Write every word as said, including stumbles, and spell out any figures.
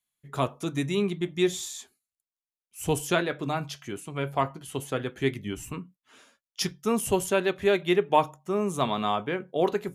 kattı. Dediğin gibi bir sosyal yapıdan çıkıyorsun ve farklı bir sosyal yapıya gidiyorsun. Çıktığın sosyal yapıya geri baktığın zaman abi, oradaki